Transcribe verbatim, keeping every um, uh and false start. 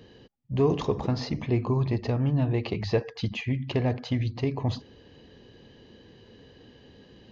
D'autres principes légaux déterminent avec exactitude quelle activité constitue